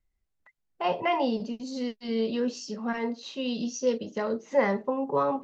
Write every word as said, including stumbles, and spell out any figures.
哎，那你就是有喜欢去一些比较自然风光